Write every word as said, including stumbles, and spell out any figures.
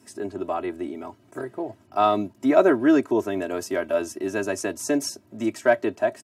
into the body of the email. Very cool. Um, the other really cool thing that O C R does is, as I said, since the extracted text